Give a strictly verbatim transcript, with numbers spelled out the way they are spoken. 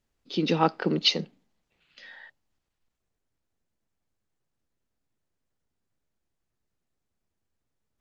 İkinci hakkım için.